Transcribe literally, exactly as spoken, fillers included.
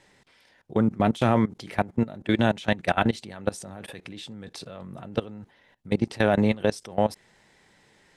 Und manche haben, die kannten an Döner anscheinend gar nicht, die haben das dann halt verglichen mit ähm, anderen mediterranen Restaurants.